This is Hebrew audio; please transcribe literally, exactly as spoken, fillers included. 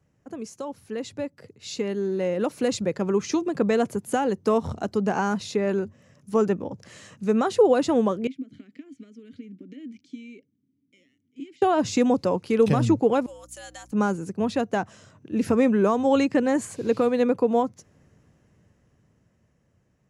אתה מסתור פלשבק של, לא פלשבק, אבל הוא שוב מקבל הצצה לתוך התודעה של וולדמורט. ומה שהוא רואה שם הוא מרגיש בהתחלה כעס, ואז הוא הולך להתבודד, כי אי אפשר להאשים אותו, כאילו כן. משהו קורה והוא רוצה לדעת מה זה. זה כמו שאתה לפעמים לא אמור להיכנס לכל מיני מקומות,